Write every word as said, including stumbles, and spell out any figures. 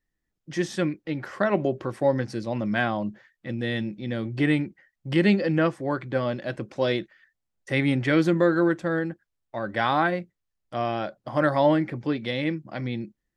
just some incredible performances on the mound, and then, you know, getting getting enough work done at the plate. Tavian Josenberger return, our guy, uh, Hunter Hollan, complete game. I mean,